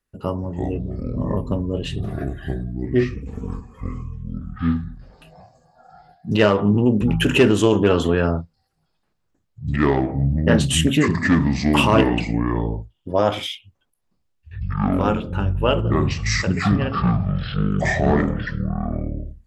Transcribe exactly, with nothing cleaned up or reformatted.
Kalma bir rakamları şey. Ya bu, bu Türkiye'de zor biraz o ya. Ya Yani çünkü Türkiye'de zor hay biraz o ya. var. Var tank var da Yani kardeşim çünkü yani Türkiye'de zor biraz o ya.